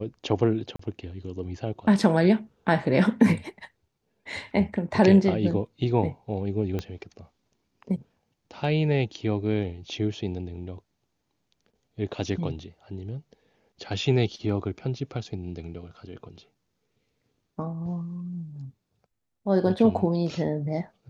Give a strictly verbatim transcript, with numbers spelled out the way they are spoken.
어, 접을 접을게요. 이거 너무 이상할 것 아, 같아요. 정말요? 아, 그래요? 네. 네, 그럼 오케이. 다른 아, 질문. 이거 네, 이거 어 이거 이거 재밌겠다. 네, 타인의 기억을 지울 수 있는 능력을 가질 네. 건지 아니면 자신의 기억을 편집할 수 있는 능력을 가질 건지. 어, 어, 이건 이거 좀 좀 고민이 되는데요.